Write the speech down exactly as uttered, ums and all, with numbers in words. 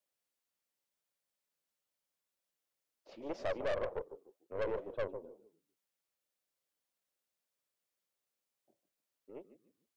Chile Sabina Rojo. No lo había escuchado nunca. ¿Mm?